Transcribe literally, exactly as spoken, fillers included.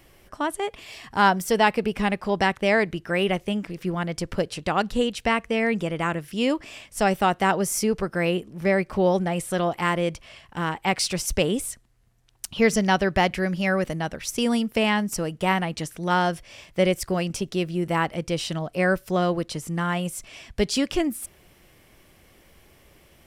closet. Um, so that could be kind of cool back there. It'd be great, I think, if you wanted to put your dog cage back there and get it out of view. So I thought that was super great. Very cool. Nice little added uh, extra space. Here's another bedroom here with another ceiling fan. So again, I just love that it's going to give you that additional airflow, which is nice. But you can